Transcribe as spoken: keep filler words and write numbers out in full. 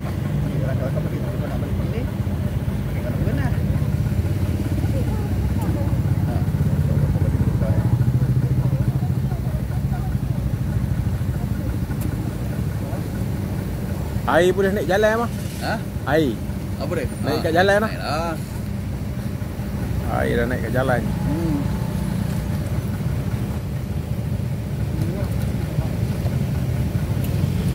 Rata-rata begitu kita nak balik ni. Okey, kalau benar. Air pun dah naik jalan mah. Ha? Air. Apa dia? Naik ha. kat jalan lah. Naiklah. Air dah naik kat jalan. Hmm.